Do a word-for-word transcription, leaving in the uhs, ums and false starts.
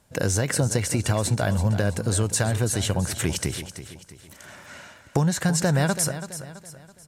sechsundsechzigtausendeinhundert sozialversicherungspflichtig. Bundeskanzler Merz